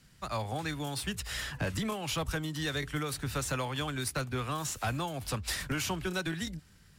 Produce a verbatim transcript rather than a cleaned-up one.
Rendez-vous ensuite dimanche après-midi avec le L O S C face à Lorient et le Stade de Reims à Nantes. Le championnat de Ligue